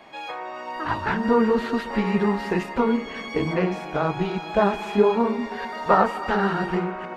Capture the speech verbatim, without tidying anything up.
Ahogando los suspiros estoy en esta habitación. Basta de